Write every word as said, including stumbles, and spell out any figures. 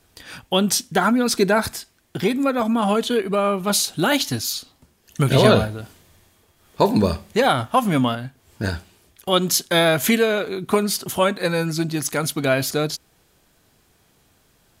Und da haben wir uns gedacht, reden wir doch mal heute über was Leichtes, möglicherweise. Jawohl. Hoffen wir. Ja, hoffen wir mal. Ja. Und äh, viele KunstfreundInnen sind jetzt ganz begeistert.